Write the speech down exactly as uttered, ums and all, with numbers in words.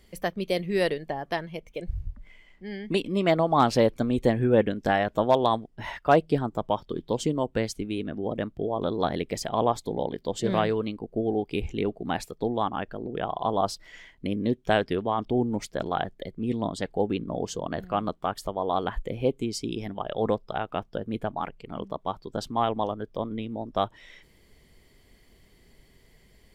Sitä, että miten hyödyntää tämän hetken. Mm. Nimenomaan se, että miten hyödyntää, ja tavallaan kaikkihan tapahtui tosi nopeasti viime vuoden puolella, eli se alastulo oli tosi mm. raju, niin kuin kuuluukin, Liukumäestä tullaan aika lujaa alas, niin nyt täytyy vaan tunnustella, että, että milloin se kovin nousu on, että kannattaako tavallaan lähteä heti siihen vai odottaa ja katsoa, että mitä markkinoilla tapahtuu. Tässä maailmalla nyt on niin monta